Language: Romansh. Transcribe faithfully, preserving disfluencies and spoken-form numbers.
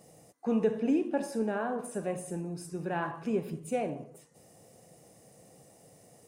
Cun dapli persunal savessen nus luvrar pli effizient.